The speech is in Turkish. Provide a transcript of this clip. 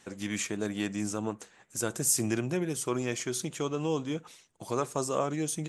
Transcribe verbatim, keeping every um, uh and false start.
gibi şeyler yediğin zaman zaten sindirimde bile sorun yaşıyorsun ki o da ne oluyor? O kadar fazla ağrıyorsun ki